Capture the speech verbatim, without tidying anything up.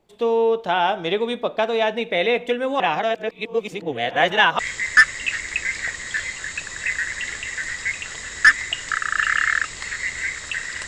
तो था, मेरे को भी पक्का तो याद नहीं। पहले एक्चुअल में वो किसी को था।